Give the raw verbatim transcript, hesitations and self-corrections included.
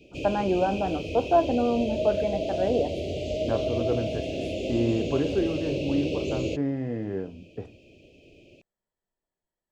están ayudando a nosotros a tener un mejor bienestar de vida. Absolutamente. Y por eso yo creo que es muy importante